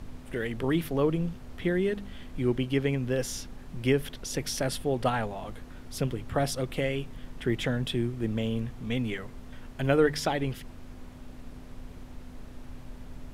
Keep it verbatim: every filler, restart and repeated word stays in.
After a brief loading period, you will be given this gift successful dialog. Simply press OK to return to the main menu. Another exciting